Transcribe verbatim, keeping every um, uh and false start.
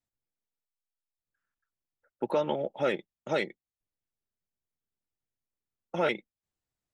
僕あの、はい、はい、はい。